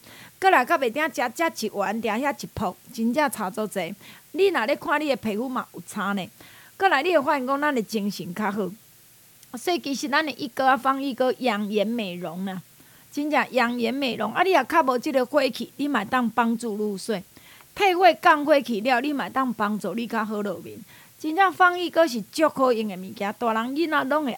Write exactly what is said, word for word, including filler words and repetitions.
过来到袂顶食食一丸，定遐一泡，真正差足济。你若咧看你的皮肤嘛有差呢。过来你会发现讲咱的精神较好，所以其实咱的一哥啊方一哥养颜美容呢，真正养颜美容。啊，你若较无即个火气，你嘛当帮助入睡。退火降火气了，你嘛当帮助你较好落面。真正方一哥是足好用的物件，大人囡仔拢会